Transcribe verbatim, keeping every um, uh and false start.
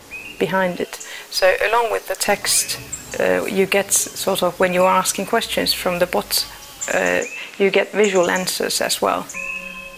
behind it. So along with the text, uh, you get sort of, when you're asking questions from the bot, uh, you get visual answers as well.